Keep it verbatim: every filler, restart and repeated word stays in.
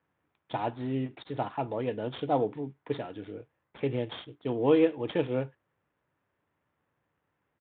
炸鸡、披萨、汉堡也能吃，但我不不想就是天天吃，就我也我确实